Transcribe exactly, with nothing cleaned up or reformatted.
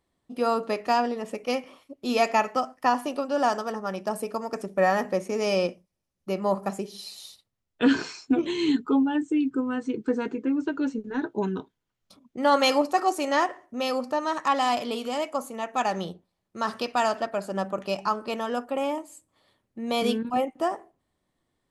Yo impecable y no sé qué, y a carto, cada cinco minutos lavándome las manitos así como que si fuera una especie de, de mosca, así. shhh. ¿Cómo así? ¿Cómo así? Pues a ti te gusta cocinar o no. No, me gusta cocinar, me gusta más a la, la idea de cocinar para mí, más que para otra persona, porque aunque no lo creas, me di Mm, cuenta